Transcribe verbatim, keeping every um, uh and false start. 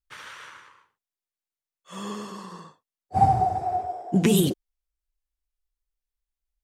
Beat.